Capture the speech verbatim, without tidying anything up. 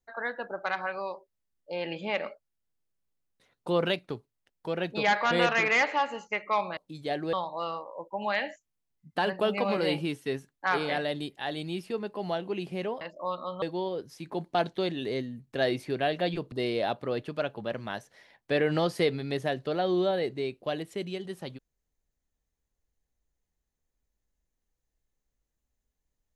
correr te preparas algo eh, ligero. Correcto, correcto. Y ya cuando pero... regresas es que comes. Y ya luego... No, o, o ¿cómo es? Tal no cual como lo dijiste. Ah, eh, okay. al, al inicio me como algo ligero, o, o no. Luego sí comparto el, el tradicional gallo de aprovecho para comer más. Pero no sé, me, me saltó la duda de, de cuál sería el desayuno.